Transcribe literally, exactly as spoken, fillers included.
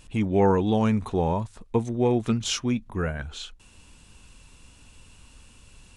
He wore a loincloth of woven sweetgrass.